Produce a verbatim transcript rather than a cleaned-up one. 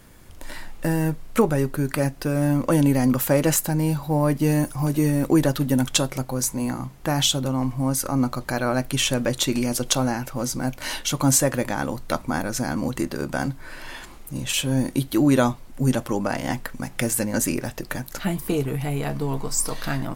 Próbáljuk őket olyan irányba fejleszteni, hogy, hogy újra tudjanak csatlakozni a társadalomhoz, annak akár a legkisebb egységéhez, a családhoz, mert sokan szegregálódtak már az elmúlt időben, és így újra, újra próbálják megkezdeni az életüket. Hány férőhellyel dolgoztok? Hányan